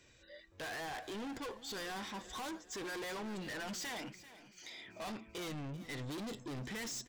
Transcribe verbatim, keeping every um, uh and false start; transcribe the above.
Der er ingen på, så jeg har fred til at lave min annoncering om en, at vinde en plads